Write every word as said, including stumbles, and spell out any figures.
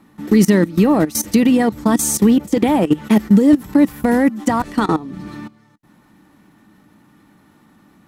Reserve your Studio Plus suite today at live preferred dot com.